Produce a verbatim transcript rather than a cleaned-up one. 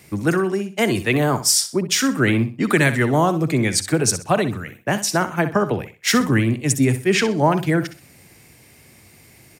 literally anything else. With TruGreen, you can have your lawn looking as good as a putting green. That's not hyperbole. TruGreen is the official lawn care